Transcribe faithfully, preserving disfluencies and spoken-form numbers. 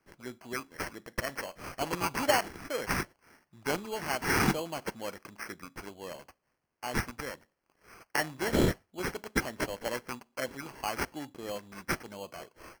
your greatness, your potential. And when you do that first, then you will have so much more to contribute to the world, as you did. And this was the potential that I think every high school girl needs to know about.